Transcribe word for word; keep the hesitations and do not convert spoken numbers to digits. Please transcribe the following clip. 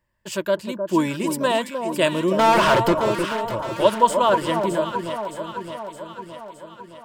विश्वचषकांतली पयलीच मॅच कॅमेरूना आड हारतकच थक्कोच बसलो अर्जेंटिना.